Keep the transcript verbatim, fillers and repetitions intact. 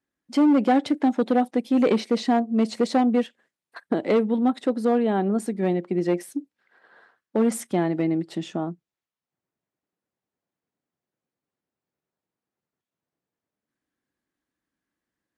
Cemre, gerçekten fotoğraftakiyle eşleşen, meçleşen bir ev bulmak çok zor yani. Nasıl güvenip gideceksin? O risk yani benim için şu an.